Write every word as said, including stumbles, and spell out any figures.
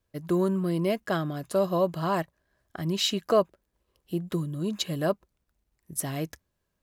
हे दोन म्हयने कामाचो हो भार आनी शिकप हीं दोनूय झेलप जायत